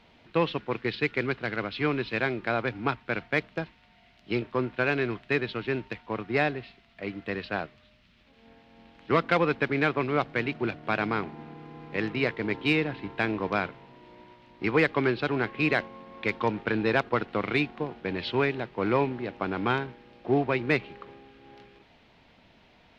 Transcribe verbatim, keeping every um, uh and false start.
porque sé que nuestras grabaciones serán cada vez más perfectas y encontrarán en ustedes oyentes cordiales e interesados. Yo acabo de terminar dos nuevas películas para Paramount, El día que me quieras y Tango Bar, y voy a comenzar una gira que comprenderá Puerto Rico, Venezuela, Colombia, Panamá, Cuba y México.